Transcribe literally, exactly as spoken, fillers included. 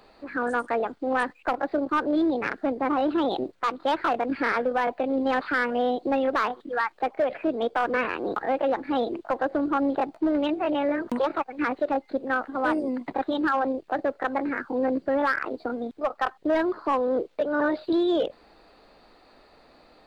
เฮาเนาะก็อยากรู้ว่ากองประชุมรอบนี้นี่นะเพิ่นจะให้ให้การแก้ไขปัญหาหรือว่าจะมีแนวทางในนโยบายที่ว่าจะเกิดขึ้นในตอนหน้านี่เอ้ยก็อยากให้กองประชุมรอบนี้ก็มุ่งเน้นไปในเรื่องแก้ไขปัญหาเศรษฐกิจเนาะเพราะว่าประเทศเฮาประสบกับปัญหาของเงินเฟ้อหลายช่วงนี้บวกกับเรื่องของเทคโนโลยี